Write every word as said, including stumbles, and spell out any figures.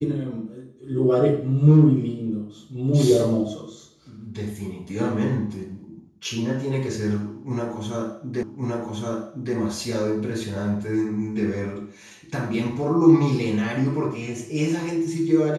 tiene lugares muy lindos, muy hermosos. Definitivamente. China tiene que ser una cosa, de, una cosa demasiado impresionante de, de ver, también por lo milenario, porque es, esa gente sí lleva